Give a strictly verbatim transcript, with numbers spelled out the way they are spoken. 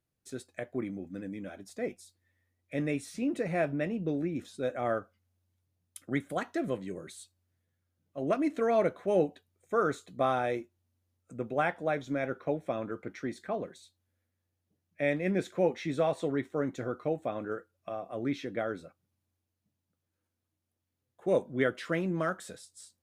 equity movement in the United States. And they seem to have many beliefs that are reflective of yours. Uh, let me throw out a quote first by the Black Lives Matter co-founder, Patrisse Cullors. And in this quote, she's also referring to her co-founder, uh, Alicia Garza. Quote, "We are trained Marxists.